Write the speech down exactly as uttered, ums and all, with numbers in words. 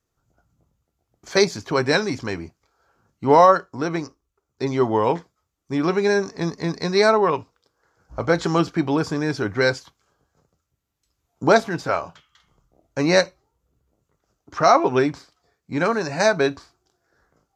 faces, two identities maybe. You are living in your world, and you're living in, in, in, in the outer world. I bet you most people listening to this are dressed Western style. And yet, probably, you don't inhabit